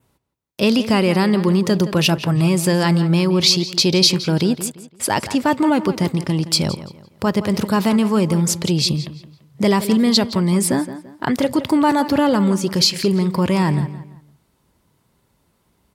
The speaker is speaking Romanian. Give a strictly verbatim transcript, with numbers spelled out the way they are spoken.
Eli, care era nebunită după japoneză, animeuri și cireși înfloriți, s-a activat mult mai puternic în liceu, poate pentru că avea nevoie de un sprijin. De la filme în japoneză, am trecut cumva natural la muzică și filme în coreeană.